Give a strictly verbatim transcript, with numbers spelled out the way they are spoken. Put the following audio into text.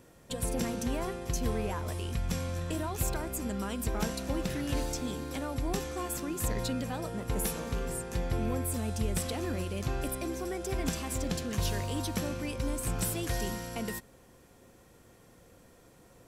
Just an idea to reality. It all starts in the minds of our toy creative team and our world-class research and development facilities. Once an idea is generated, it's implemented and tested to ensure age appropriateness, safety, and